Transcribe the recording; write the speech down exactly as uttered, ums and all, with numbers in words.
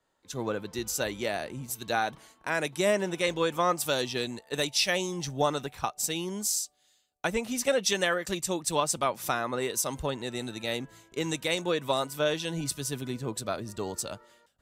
or whatever did say, yeah, he's the dad. And again, in the Game Boy Advance version, they change one of the cutscenes. I think he's going to generically talk to us about family at some point near the end of the game. In the Game Boy Advance version, he specifically talks about his daughter.